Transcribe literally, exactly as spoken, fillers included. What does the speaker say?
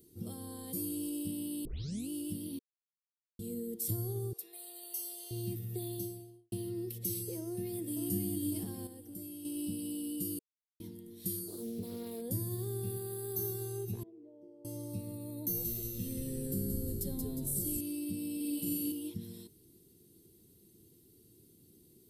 Body, you told me you think you're really, really ugly. Oh my love, I know you don't see.